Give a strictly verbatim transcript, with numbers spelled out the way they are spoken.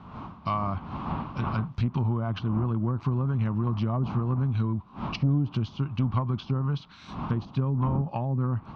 Uh, uh, people who actually really work for a living, have real jobs for a living, who choose to do public service. They still know all their